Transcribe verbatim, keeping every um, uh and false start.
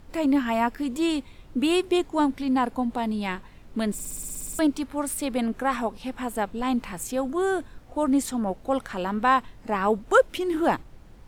फोथायनो हायाखैदि बे भेकुवाम क्लिनार कम्पानिया मोनसे टुइन्टिफ'र सेभेन ग्राहक हेफाजाब लाइन थासेयावबो हरनि समाव कल खालामबा रावबो फिन होआ।